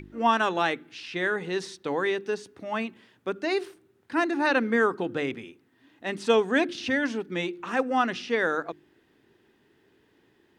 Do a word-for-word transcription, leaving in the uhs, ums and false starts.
want to like share his story at this point, but they've kind of had a miracle baby. And so Rick shares with me, I want to share.